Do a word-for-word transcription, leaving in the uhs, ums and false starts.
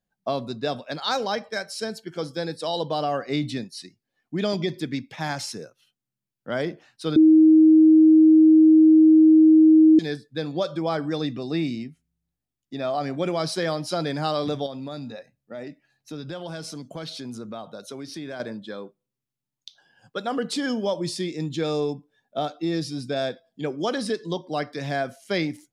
of the devil. And I like that sense because then it's all about our agency. We don't get to be passive, right? So the question is, then what do I really believe? You know, I mean, what do I say on Sunday and how do I live on Monday, right? So the devil has some questions about that. So we see that in Job. But number two, what we see in Job uh, is, is that, you know, what does it look like to have faith